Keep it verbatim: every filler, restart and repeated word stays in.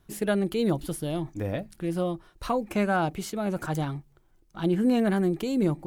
스라는 게임이 없었어요. 네. 그래서 파우케가 피씨방에서 가장 많이 흥행을 하는 게임이었고